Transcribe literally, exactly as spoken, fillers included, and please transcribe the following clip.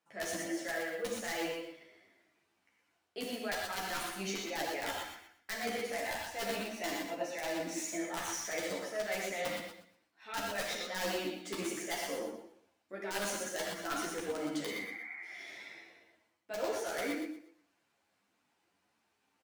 person in Australia would say, if you work hard enough, you should be able to get up. And they did say that. seventy percent of Australians in the last Australia Talk survey said hard work should allow you to be successful, regardless of the circumstances you're born into. But also,